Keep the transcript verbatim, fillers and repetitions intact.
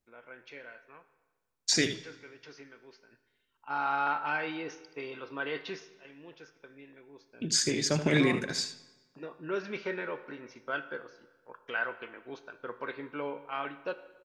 las rancheras, ¿no? Hay Sí, muchas que de hecho sí me gustan. Ah, hay este, los mariachis, hay muchas que también me gustan. sí, son muy No, lindas. no, no es mi género principal, pero sí, por claro que me gustan. Pero por ejemplo, ahorita